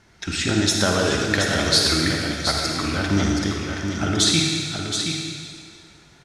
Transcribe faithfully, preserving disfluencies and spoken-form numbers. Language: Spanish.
Tución estaba dedicada a instruir particularmente a los hijos.